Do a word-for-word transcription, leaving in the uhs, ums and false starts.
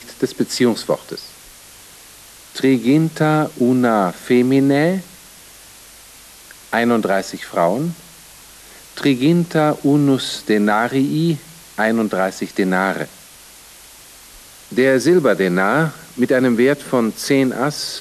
des Beziehungswortes. Triginta una feminae, einunddreißig Frauen. Triginta unus denarii, einunddreißig Denare. Der Silberdenar mit einem Wert von zehn As